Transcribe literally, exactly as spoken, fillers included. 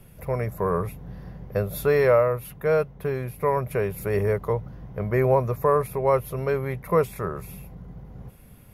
twenty-first and see our Scud two storm chase vehicle and be one of the first to watch the movie Twisters.